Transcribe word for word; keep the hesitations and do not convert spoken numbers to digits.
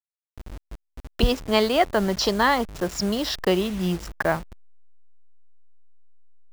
песня лето начинается с мишка редиска